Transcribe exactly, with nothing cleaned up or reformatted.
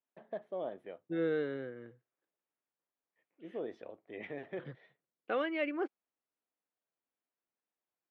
そうなんですよ。うんうんうん。嘘でしょっていう。たまにあります